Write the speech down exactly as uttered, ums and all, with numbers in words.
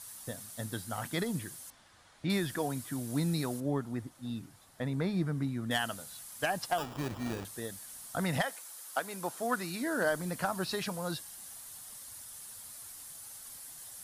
him and does not get injured, he is going to win the award with ease. And he may even be unanimous. That's how good he has been. I mean, heck, I mean, before the year, I mean, the conversation was,